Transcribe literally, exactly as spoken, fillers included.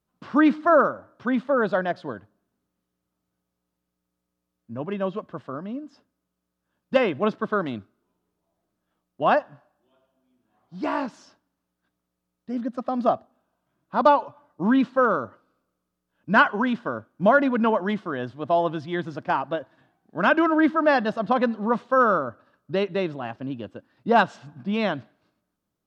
Prefer. Prefer is our next word. Nobody knows what prefer means? Dave, what does prefer mean? What? Yes. Dave gets a thumbs up. How about refer? Not reefer. Marty would know what reefer is with all of his years as a cop, but we're not doing a reefer madness. I'm talking refer. Dave's laughing. He gets it. Yes, Deanne.